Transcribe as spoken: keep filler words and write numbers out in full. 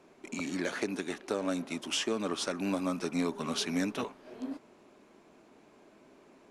¿Y la gente que está en la institución, o los alumnos, no han tenido conocimiento?